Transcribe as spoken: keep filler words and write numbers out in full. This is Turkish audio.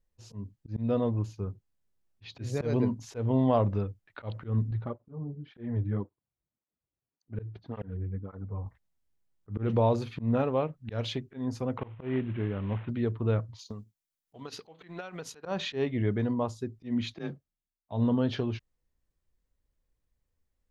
Zindan Adası. İşte Seven, İzlemedim. Seven vardı. DiCaprio, DiCaprio muydu şey miydi? Yok. Brad Pitt'in oynadığıydı galiba. Böyle bazı filmler var. Gerçekten insana kafayı yediriyor yani. Nasıl bir yapıda yapmışsın? O mesela o filmler mesela şeye giriyor. Benim bahsettiğim işte anlamaya çalışıyorum.